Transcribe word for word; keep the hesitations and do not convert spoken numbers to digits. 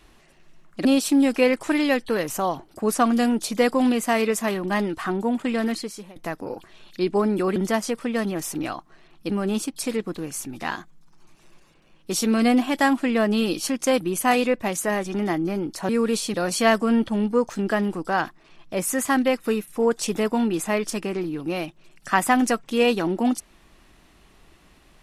이란이 십육 일 쿠릴 열도에서 고성능 지대공 미사일을 사용한 방공훈련을 실시했다고 일본 요린자식 훈련이었으며 인문이 십칠 일 보도했습니다. 이 신문은 해당 훈련이 실제 미사일을 발사하지는 않는 저리오리시 러시아군 동부 군간구가 에스 삼백 브이 사 지대공 미사일 체계를 이용해 가상적기의 영공